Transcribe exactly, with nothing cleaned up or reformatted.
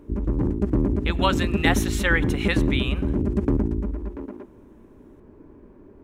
It wasn't necessary to his being.